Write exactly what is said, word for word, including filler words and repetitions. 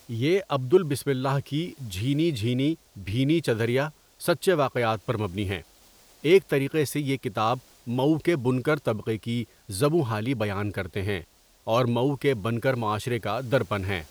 یہ عبدل بسم اللہ کی جھینی جھینی بھینی چدریا سچے واقعات پر مبنی ہیں ایک طریقے سے یہ کتاب مئو کے بنکر طبقے کی زبوں حالی بیان کرتے ہیں اور مئو کے بنکر معاشرے کا درپن ہیں.